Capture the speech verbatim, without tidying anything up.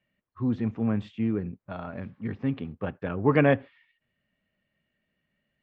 who's influenced you and uh, and your thinking. But uh, we're gonna